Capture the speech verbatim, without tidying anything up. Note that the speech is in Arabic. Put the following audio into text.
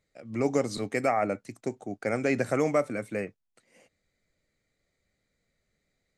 بلوجرز وكده على التيك توك والكلام ده، يدخلوهم بقى في الافلام.